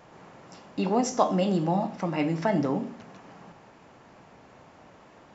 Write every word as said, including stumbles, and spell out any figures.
It won't stop many more from having fun though.